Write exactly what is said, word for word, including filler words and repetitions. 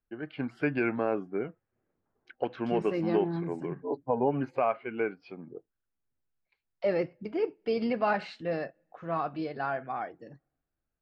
Ve kimse girmezdi. Oturma Kimse odasında girmezdi. oturulurdu. O salon misafirler içindi. Evet, bir de belli başlı kurabiyeler vardı.